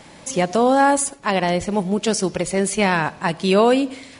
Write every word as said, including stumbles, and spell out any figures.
Y a todas, agradecemos mucho su presencia aquí hoy.